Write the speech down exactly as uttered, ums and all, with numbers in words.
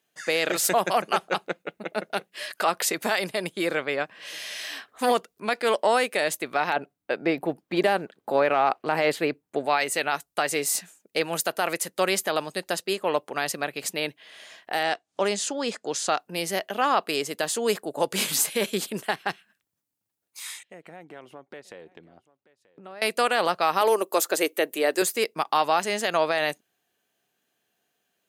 persoona. Kaksipäinen hirviö. Mutta mä kyllä oikeasti vähän niin kuin pidän koiraa läheisriippuvaisena, tai siis ei mun sitä tarvitse todistella, mutta nyt tässä viikonloppuna esimerkiksi niin äh, olin suihkussa, niin se raapii sitä suihkukopin seinää. Eikä hänkin halus vaan peseytymään. No ei todellakaan halunnut, koska sitten tietysti mä avasin sen oven, että